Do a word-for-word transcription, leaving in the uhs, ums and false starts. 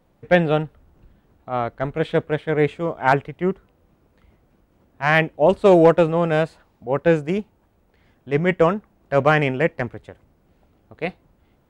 depends on uh, compressor pressure ratio, altitude, and also what is known as what is the limit on turbine inlet temperature. Okay.